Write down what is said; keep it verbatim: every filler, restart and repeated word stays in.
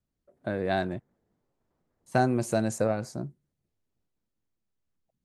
Ee, yani sen mesela ne seversin?